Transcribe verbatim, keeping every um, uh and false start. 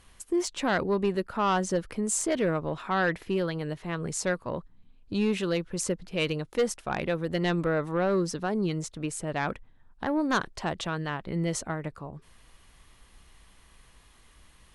This chart will be the cause of considerable hard feeling in the family circle, usually precipitating a fistfight over the number of rows of onions to be set out. I will not touch on that in this article.